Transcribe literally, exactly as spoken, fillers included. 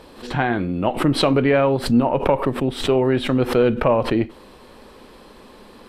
hand, not from somebody else, not apocryphal stories from a third party.